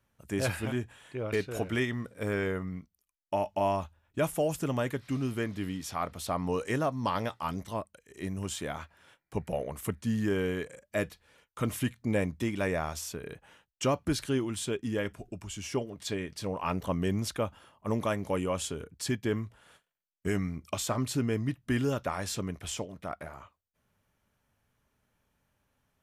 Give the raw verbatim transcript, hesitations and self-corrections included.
Og det er ja, selvfølgelig det er også, et problem. Øh, og, og jeg forestiller mig ikke, at du nødvendigvis har det på samme måde, eller mange andre end hos jer på Borgen, fordi øh, at konflikten er en del af jeres øh, jobbeskrivelse. I er i opposition til, til nogle andre mennesker, og nogle gange går I også øh, til dem. Øhm, og samtidig med mit billede af dig som en person, der er